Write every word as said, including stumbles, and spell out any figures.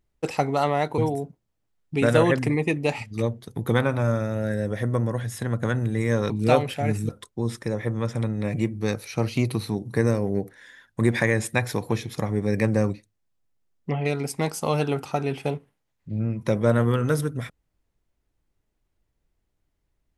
تضحك بقى معاك شفت. لا انا وبيزود بحب. كمية الضحك بالظبط. وكمان انا أنا بحب اما اروح السينما كمان اللي هي وبتاع بالظبط مش عارف بالظبط طقوس كده. بحب مثلا اجيب فشار شيتوس وكده و... واجيب حاجه سناكس واخش، بصراحه بيبقى جامد قوي. ما هي السناكس اه هي اللي بتحلي الفيلم. طب انا بمناسبه